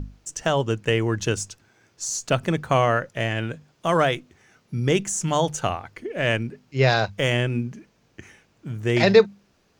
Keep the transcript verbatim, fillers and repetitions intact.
tell that they were just stuck in a car and, all right, make small talk. And yeah. And they... And it,